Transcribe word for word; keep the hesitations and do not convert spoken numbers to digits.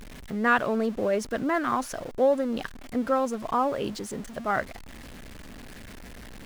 and not only boys but men also, old and young, and girls of all ages into the bargain.